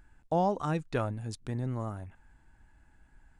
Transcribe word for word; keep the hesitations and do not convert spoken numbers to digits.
All I've done has been in line.